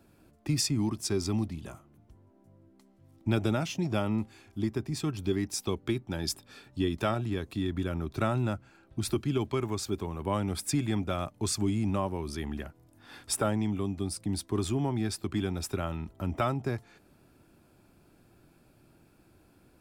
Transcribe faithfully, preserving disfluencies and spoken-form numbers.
Ti si urce zamudila. Na današnji dan, leta tisoč devetsto petnajst, je Italija, ki je bila nevtralna, vstopila v Prvo svetovno vojno s ciljem, da osvoji nova ozemlja. S tajnim londonskim sporazumom je stopila na stran Antante,